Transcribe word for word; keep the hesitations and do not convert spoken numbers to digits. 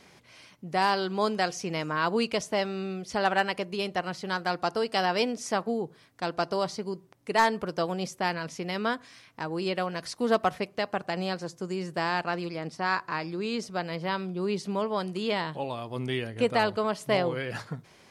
del món del cinema. Avui que estem celebrant aquest Dia Internacional del Petó i que de ben segur que el petó ha sigut gran protagonista en el cinema, avui era una excusa perfecta per tenir els estudis de Ràdio Llançà a Lluís Benejam. Lluís, molt bon dia. Hola, bon dia. Què, què tal? tal? Com esteu? Molt bé.